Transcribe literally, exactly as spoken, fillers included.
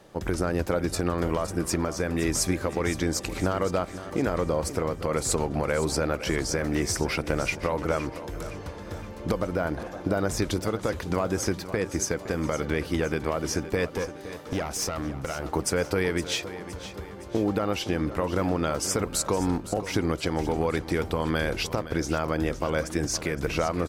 Priznanje tradicionalnim vlasnicima zemlje i svih aboriđinskih naroda i naroda ostrva Toresovog Moreuza, na čijoj zemlji slušate naš program. Dobar dan, danas je četvrtak, dvadeset peti septembar dve hiljade dvadeset pete. Ja sam Branko Cvetojević. U današnjem programu na srpskom opširno ćemo govoriti o tome šta priznavanje palestinske državnosti